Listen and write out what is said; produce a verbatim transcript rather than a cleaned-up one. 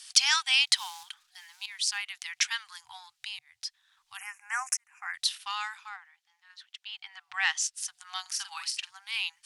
The tale they told, and the mere sight of their trembling old beards, would have melted hearts far harder than those which beat in the breasts of the monks of Oyster le Main.